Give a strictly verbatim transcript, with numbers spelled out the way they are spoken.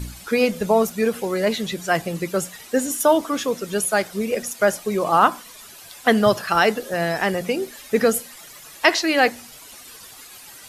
create the most beautiful relationships, I think, because this is so crucial to just like really express who you are and not hide uh, anything, because actually like